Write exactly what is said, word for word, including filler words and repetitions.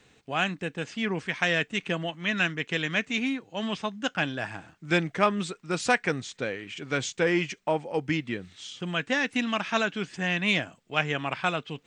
وأنت تسير في حياتك مؤمنا بكلمته ومصدقا لها. Then comes the second stage, the stage of obedience. ثم تأتي المرحلة الثانية وهي مرحلة